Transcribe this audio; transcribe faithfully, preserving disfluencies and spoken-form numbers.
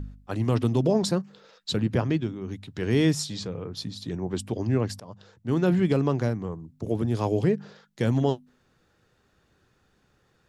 à l'image d'un Dobranx, hein, ça lui permet de récupérer s'il si si, si y a une mauvaise tournure, et cetera. Mais on a vu également, quand même, pour revenir à Roré, qu'à un moment